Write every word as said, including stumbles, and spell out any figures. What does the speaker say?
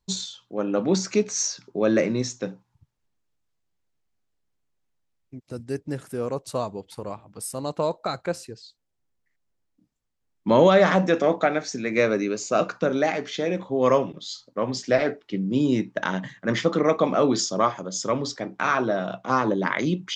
ولا بوسكيتس ولا انيستا؟ انت اديتني اختيارات صعبة بصراحة، بس انا اتوقع كاسياس. ما هو اي حد يتوقع نفس الاجابه دي، بس اكتر لاعب شارك هو راموس. راموس لعب كميه ع- انا مش فاكر الرقم قوي الصراحه، بس راموس كان اعلى اعلى لعيب